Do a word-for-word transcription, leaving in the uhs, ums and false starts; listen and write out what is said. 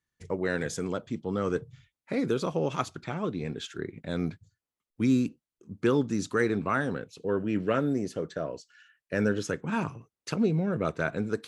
awareness and let people know that, hey, there's a whole hospitality industry and we build these great environments, or we run these hotels. And they're just like, wow, tell me more about that. And the